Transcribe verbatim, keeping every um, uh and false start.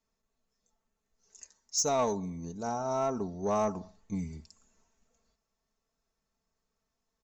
少语拉鲁哇语。